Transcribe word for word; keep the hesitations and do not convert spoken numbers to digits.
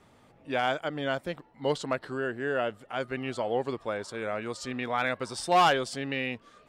Yeah, I mean, I think most of my career here, I've I've been used all over the place. You know, you'll see me lining up as a slot. You'll see me